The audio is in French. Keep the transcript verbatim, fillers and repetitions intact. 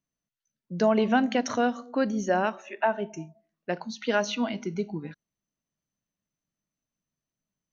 Dans les vingt-quatre heures, Gaudissart fut arrêté, la conspiration était découverte.